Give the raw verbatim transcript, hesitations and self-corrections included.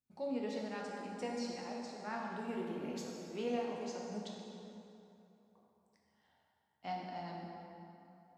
Dan kom je dus inderdaad op intentie uit. Waarom doe je de dingen? Is dat willen of is dat moeten? En um,